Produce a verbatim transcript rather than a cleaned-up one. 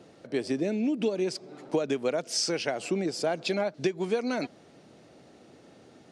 Prezident nu doresc cu adevărat să-și asume sarcina de guvernant.